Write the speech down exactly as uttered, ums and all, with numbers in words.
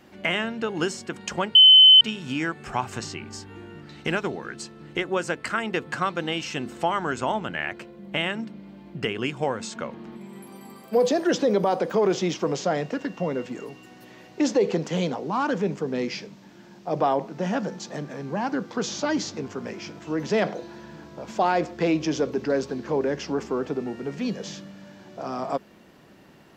and a list of twenty-year prophecies. In other words, it was a kind of combination farmer's almanac and daily horoscope. What's interesting about the codices from a scientific point of view is they contain a lot of information about the heavens, and, and rather precise information. For example, uh, five pages of the Dresden Codex refer to the movement of Venus. Uh,